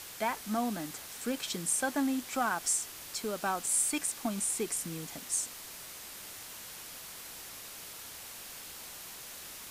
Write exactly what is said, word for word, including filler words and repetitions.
that moment, friction suddenly drops to about six point six newtons.